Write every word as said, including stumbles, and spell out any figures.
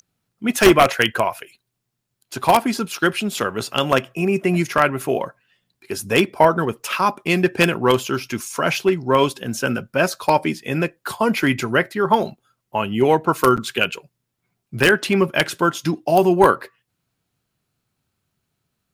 Let me tell you about Trade Coffee. It's a coffee subscription service unlike anything you've tried before because they partner with top independent roasters to freshly roast and send the best coffees in the country direct to your home on your preferred schedule. Their team of experts do all the work.